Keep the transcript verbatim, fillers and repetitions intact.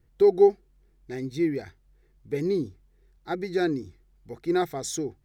Togo, Nigeria, Benin, Abidjan, Burkina Faso,